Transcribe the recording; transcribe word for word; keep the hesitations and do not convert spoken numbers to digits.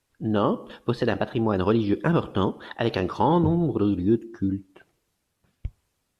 Nantes possède un patrimoine religieux important avec un grand nombre de lieux de culte.